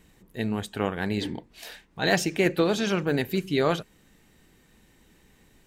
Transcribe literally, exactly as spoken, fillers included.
en nuestro organismo, ¿vale? Así que todos esos beneficios